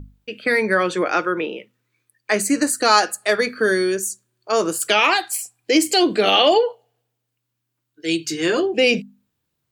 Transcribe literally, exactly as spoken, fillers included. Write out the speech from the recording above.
caring girls you will ever meet. I see the Scots every cruise. Oh, the Scots? They still go? They do? They